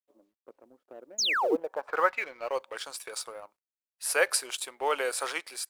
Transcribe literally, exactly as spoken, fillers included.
потому что армяне довольно консервативный народ в большинстве своем. Секс, и уж тем более сожительство